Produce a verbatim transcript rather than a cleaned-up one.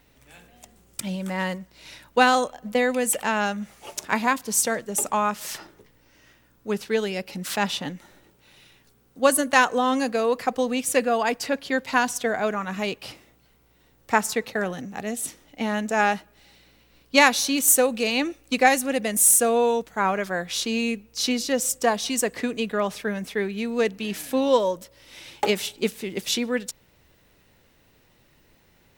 Amen. Amen. Well, there was, um, I have to start this off with really a confession. Wasn't that long ago, a couple of weeks ago, I took your pastor out on a hike. Pastor Carolyn, that is. And uh, yeah, she's so game. You guys would have been so proud of her. She She's just, uh, she's a Kootenai girl through and through. You would be fooled if if if she were to